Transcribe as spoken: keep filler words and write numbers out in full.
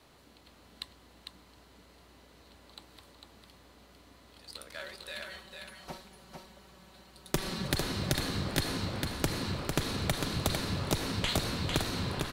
There's another guy right there, right there.